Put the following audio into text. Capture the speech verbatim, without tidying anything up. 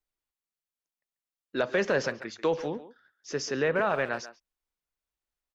La festa de Sant Cristòfol se celebra a Benasque.